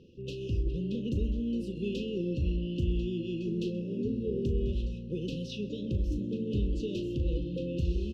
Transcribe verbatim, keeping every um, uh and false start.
Without you by my side, just like me.